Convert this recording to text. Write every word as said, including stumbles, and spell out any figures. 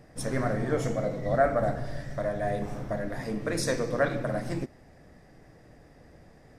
Sería maravilloso para Totoral, para, para, la, para las empresas de Totoral y para la gente.